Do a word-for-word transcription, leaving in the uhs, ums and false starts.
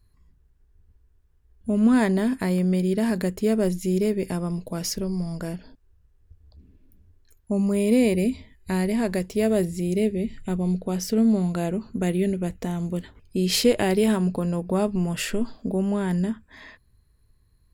Omwana ayemereire ahagati y'abazaire be abamukwatsire omu ngaro. Omwerere ari ahagati y'abazaire be abamukwatsire omu ngaro bariyo nibatambura. Ishe ari aha mukono gwa bumosho gw'omwana.